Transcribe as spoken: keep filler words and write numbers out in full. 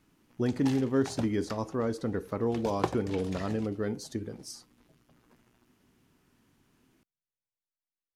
Lincoln University is authorized under federal law to enroll non-immigrant students.